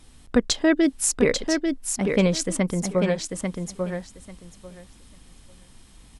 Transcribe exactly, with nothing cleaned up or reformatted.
Perturbed spirit. Perturbed spirit. I finished the sentence for her. I finished the sentence for her.